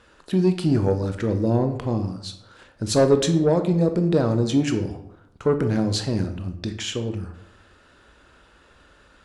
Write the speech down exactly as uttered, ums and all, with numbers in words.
through the keyhole after a long pause, and saw the two walking up and down as usual, Torpenhow's hand on Dick's shoulder.